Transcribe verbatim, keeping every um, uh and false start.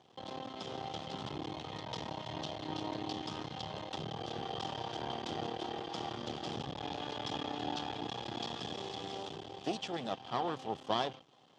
Featuring a powerful five